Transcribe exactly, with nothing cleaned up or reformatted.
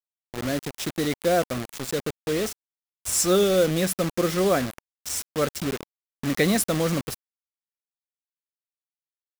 понимаете, в четыре ка, там, шестьдесят эф пи эс с местом проживания, с квартирой. Наконец-то можно